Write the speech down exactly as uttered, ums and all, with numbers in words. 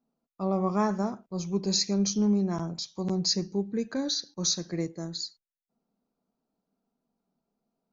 A la vegada, les votacions nominals poden ser públiques o secretes.